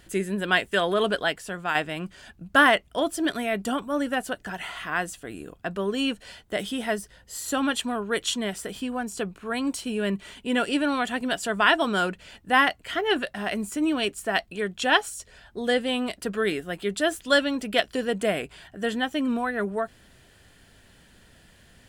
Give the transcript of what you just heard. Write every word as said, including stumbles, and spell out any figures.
seasons, it might feel a little bit like surviving, but ultimately, I don't believe that's what God has for you. I believe that he has so much more richness that he wants to bring to you. And, you know, even when we're talking about survival mode, that kind of uh, insinuates that you're just living to breathe. Like you're just living to get through the day. There's nothing more you're working